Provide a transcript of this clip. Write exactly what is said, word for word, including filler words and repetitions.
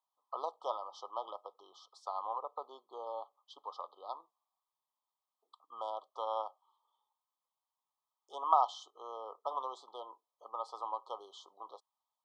A legkellemesebb meglepetés számomra pedig uh, Sipos Adrián, mert uh, én más, uh, megmondom őszintén, ebben a szezonban kevés Bundes